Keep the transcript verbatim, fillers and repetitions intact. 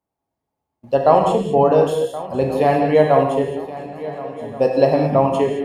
The township borders Alexandria Township, Bethlehem Township,